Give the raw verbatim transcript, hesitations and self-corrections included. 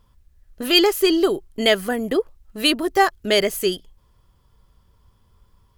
విలసిల్లు నెవ్వఁడు విభుత మెఱసి